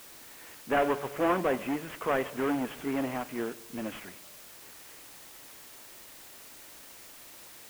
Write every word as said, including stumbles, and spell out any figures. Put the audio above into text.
that were performed by Jesus Christ during his three and a half year ministry.